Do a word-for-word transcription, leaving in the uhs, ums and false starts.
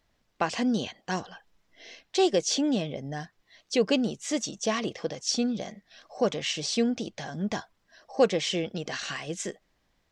把他撵到了。这个青年人呢，就跟你自己家里头的亲人，或者是兄弟等等，或者是你的孩子，